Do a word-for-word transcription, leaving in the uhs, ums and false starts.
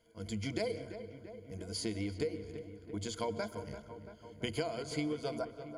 unto Judea, into the city of David, which is called Bethlehem, because he was of the